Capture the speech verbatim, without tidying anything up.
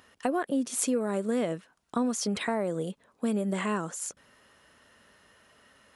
I want you to see where I live, almost entirely, when in the house.